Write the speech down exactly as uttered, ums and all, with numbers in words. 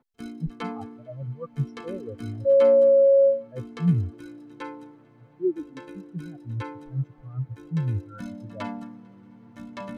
I thought that I had more control over my life than I feel that you keep the happiness depends upon the human version of that.